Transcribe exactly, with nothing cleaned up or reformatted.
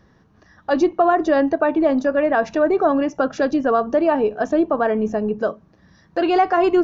अजित पवार, जयंत पाटील यांच्याकडे राष्ट्रवादी काँग्रेस पक्षाची जबाबदारी आहे असंही पवारांनी सांगितलं. तर गेल्या काही दिवसांत